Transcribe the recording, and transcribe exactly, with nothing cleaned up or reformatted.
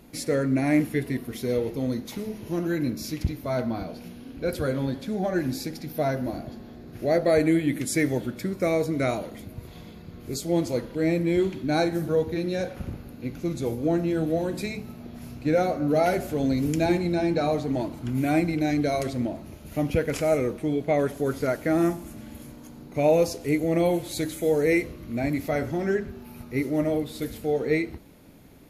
Star nine fifty for sale with only two hundred sixty-five miles. That's right, only two hundred sixty-five miles. Why buy new? You could save over two thousand dollars. This one's like brand new, not even broke in yet. Includes a one-year warranty. Get out and ride for only ninety-nine dollars a month. ninety-nine dollars a month. Come check us out at approval power sports dot com. Call us eight one zero, six four eight, nine five zero zero, eight one zero, six four eight,